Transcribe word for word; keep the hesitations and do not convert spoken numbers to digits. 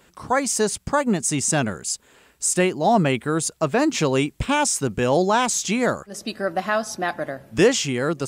crisis pregnancy centers. State lawmakers eventually passed the bill last year. The Speaker of the House, Matt Ritter. This year, the